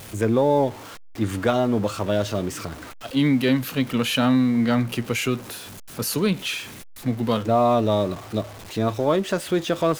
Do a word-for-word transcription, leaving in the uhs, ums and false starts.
זה לא יפגע לנו בחוויה של המשחק. האם גיימפריק לא שם גם כי פשוט הסוויץ' מוגבל? לא, לא, לא, לא. כי אנחנו רואים שהסוויץ' יכול